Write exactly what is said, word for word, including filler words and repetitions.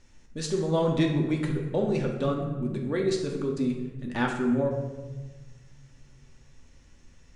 Mister Malone did what we could only have done with the greatest difficulty, and after more